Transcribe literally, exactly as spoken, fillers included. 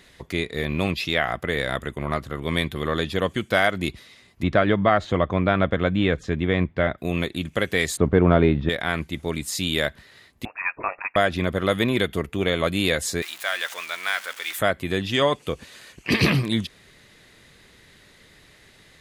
che eh, non ci apre, apre con un altro argomento, ve lo leggerò più tardi. Di taglio basso, la condanna per la Diaz diventa un, il pretesto per una legge antipolizia. Pagina per l'Avvenire, torture alla Diaz, Italia condannata per i fatti del G otto. Il